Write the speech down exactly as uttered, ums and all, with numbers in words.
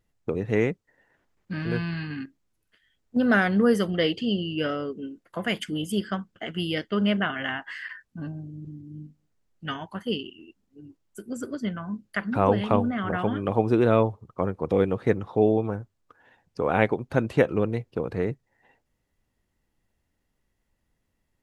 kiểu như thế. Nên Ừm. Nhưng mà nuôi giống đấy thì ờ, có phải chú ý gì không? Tại vì ờ, tôi nghe bảo là ừm, nó có thể giữ giữ rồi nó cắn người không hay như không nào nó đó. không nó không giữ đâu, con của tôi nó khiền khô mà, kiểu ai cũng thân thiện luôn đấy kiểu thế.